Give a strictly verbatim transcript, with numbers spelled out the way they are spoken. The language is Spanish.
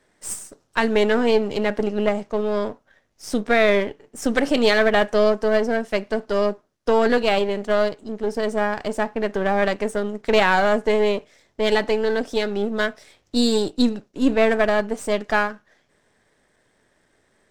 Al menos en, en la película es como súper súper genial, ¿verdad? Todo, todos esos efectos, todo, todo lo que hay dentro, incluso esa, esas criaturas, ¿verdad? Que son creadas desde, desde la tecnología misma y, y, y ver, ¿verdad? De cerca